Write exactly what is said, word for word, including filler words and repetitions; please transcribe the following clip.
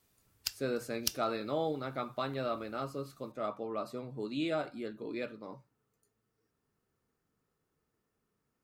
Se desencadenó una campaña de amenazas contra la población judía y el gobierno.